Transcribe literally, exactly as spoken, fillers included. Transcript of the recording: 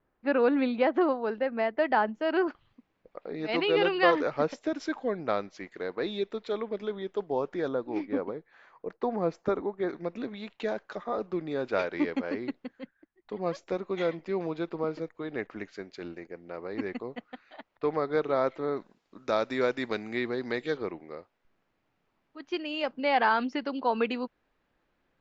को रोल मिल गया तो वो बोलते हैं मैं तो डांसर हूँ। ये मैं तो नहीं गलत करूंगा। बात है, हस्तर से कौन डांस सीख रहा है भाई, ये तो चलो मतलब ये तो बहुत ही अलग हो गया भाई। और तुम हस्तर को कै- मतलब ये क्या, कहाँ दुनिया जा रही है भाई। तुम अस्तर को जानती हो, मुझे तुम्हारे साथ कोई नेटफ्लिक्स एंड चिल नहीं करना भाई, देखो। तुम अगर रात में दादी वादी बन गई भाई, मैं क्या करूंगा। कुछ नहीं, अपने आराम से तुम कॉमेडी बुक